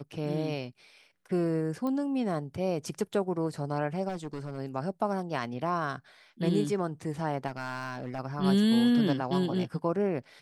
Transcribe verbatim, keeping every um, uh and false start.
음, 이렇게 그 손흥민한테 직접적으로 전화를 해가지고서는 막 협박을 한 게 아니라 음, 매니지먼트사에다가 연락을 해가지고 돈 음, 달라고 한 거네. 음, 그거를